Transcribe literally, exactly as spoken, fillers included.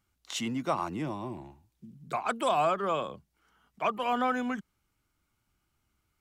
진이가 아니야. 나도 알아. 나도 하나님을